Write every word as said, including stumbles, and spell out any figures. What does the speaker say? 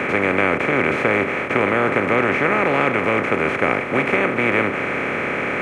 in now, too, to say to American voters, you're not allowed to vote for this guy. We can't beat him.